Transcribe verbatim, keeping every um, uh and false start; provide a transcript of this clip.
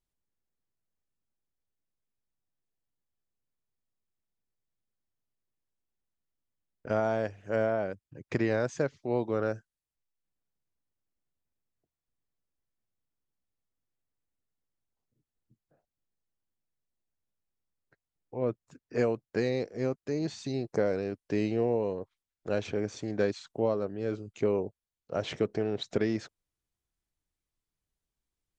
Ah, é, é, criança é fogo, né? Pô, eu tenho, eu tenho sim, cara. Eu tenho, acho que assim, da escola mesmo, que eu acho que eu tenho uns três